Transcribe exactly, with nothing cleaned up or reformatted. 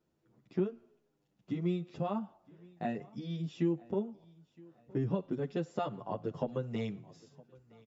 Kuan, Jimmy Chua, and Yee Siew Pun. We hope to capture some of the common names.